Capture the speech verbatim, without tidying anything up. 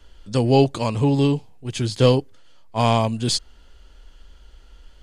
The Woke on Hulu, which was dope. Um, just